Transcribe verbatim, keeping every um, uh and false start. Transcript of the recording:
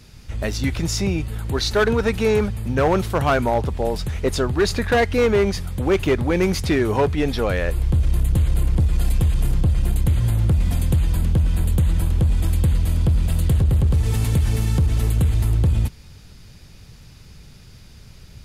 As you can see, we're starting with a game known for high multiples. It's Aristocrat Gaming's Wicked Winnings two. Hope you enjoy it.